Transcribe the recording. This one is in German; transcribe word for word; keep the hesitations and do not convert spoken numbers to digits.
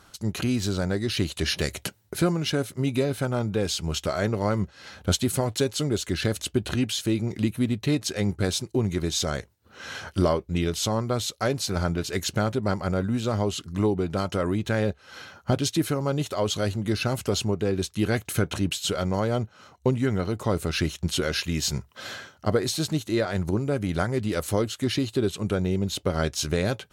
Krise seiner Geschichte steckt. Firmenchef Miguel Fernandez musste einräumen, dass die Fortsetzung des Geschäftsbetriebs wegen Liquiditätsengpässen ungewiss sei. Laut Neil Saunders, Einzelhandelsexperte beim Analysehaus Global Data Retail, hat es die Firma nicht ausreichend geschafft, das Modell des Direktvertriebs zu erneuern und jüngere Käuferschichten zu erschließen. Aber ist es nicht eher ein Wunder, wie lange die Erfolgsgeschichte des Unternehmens bereits währt?